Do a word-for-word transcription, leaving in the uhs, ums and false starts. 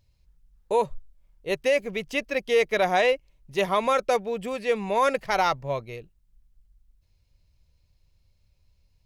ओह, एतेक विचित्र केक रहै जे हमर तँ बुझू जे मन खराब भऽ गेल।